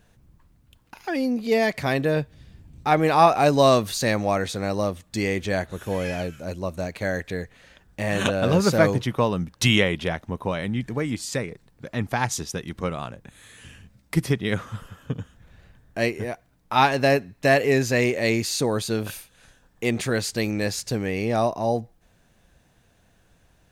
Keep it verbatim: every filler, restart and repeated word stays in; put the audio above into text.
I mean, yeah, kind of. I mean, I, I love Sam Waterston. I love D A Jack McCoy. I I love that character. And uh, I love the so, fact that you call him D A Jack McCoy, and you, the way you say it, the emphasis that you put on it. Continue. I, I that that is a, a source of interestingness to me. I'll, I'll